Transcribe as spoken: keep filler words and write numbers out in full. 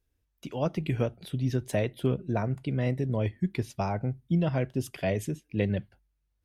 Die Orte gehörten zu dieser Zeit zur Landgemeinde Neu-Hückeswagen innerhalb des Kreises Lennep.